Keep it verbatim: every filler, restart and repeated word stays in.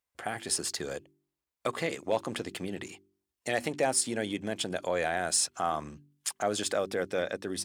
practices to it, okay, welcome to the community. And I think that's, you know, you'd mentioned the O A I S. Um, I was just out there at the at the